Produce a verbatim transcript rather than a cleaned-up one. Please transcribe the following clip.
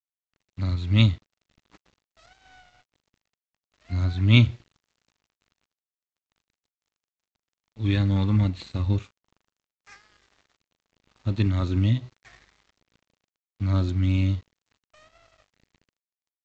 نازمی Nazmi. Uyan oğlum, hadi sahur. Hadi Nazmi. Nazmi.